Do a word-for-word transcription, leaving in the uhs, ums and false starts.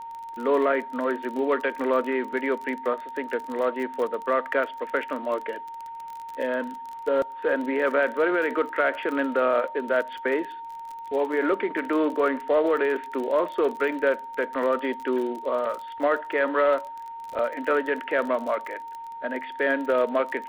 low light noise removal technology, video pre-processing technology for the broadcast professional market. And the, and we have had very, very good traction in the in that space. What we are looking to do going forward is to also bring that technology to uh, smart camera, uh, intelligent camera market, and expand the market